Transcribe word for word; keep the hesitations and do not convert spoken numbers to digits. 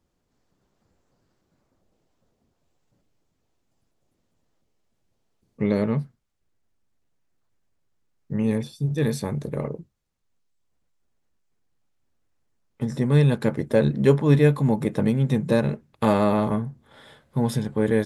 Claro, mira, eso es interesante, la verdad. El tema de la capital, yo podría como que también intentar, ah, ¿cómo se le podría